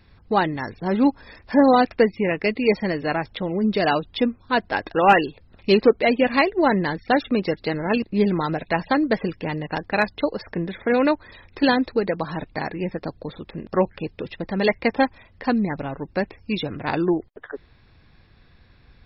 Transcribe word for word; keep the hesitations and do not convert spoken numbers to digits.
ዋና አዛዡ ህወሓት በዚህ ረገድ የሰነዘራቸውን ወንጀላዎችም አጣጥለዋል። የኢትዮጵያ አየር ኃይል ዋና አዛዥ ሜጀር ጀነራል ይልማ መርዳሳን በስልክ ያነጋገራቸው እስክንድር ፍሬው ነው። ትላንት ወደ ባህር ዳር የተተኮሱትን ሮኬቶች በተመለከተ ከሚያብራሩበት ይጀምራሉ።